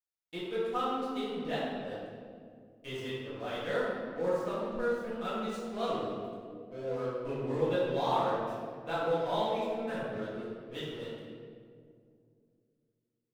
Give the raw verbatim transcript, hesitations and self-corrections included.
it becomes indefinite. Is it the writer, or some person undisclosed, or the world at large that will always remember this visit?